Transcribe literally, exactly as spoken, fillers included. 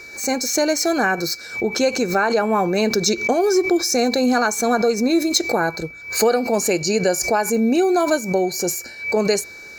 selecionados, o que equivale a um aumento de onze por cento em relação a dois mil e vinte e quatro. Foram concedidas quase mil novas bolsas, com destaque